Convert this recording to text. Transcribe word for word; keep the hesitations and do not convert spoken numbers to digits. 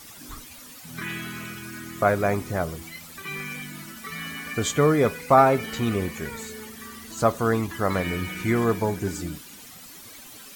by Langkelly. The story of five teenagers suffering from an incurable disease.